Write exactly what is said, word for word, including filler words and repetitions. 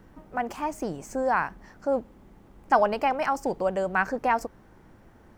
มันแค่สีเสื้อคือแต่วันนี้แกไม่เอาสูตรตัวเดิมมาคือแกเอา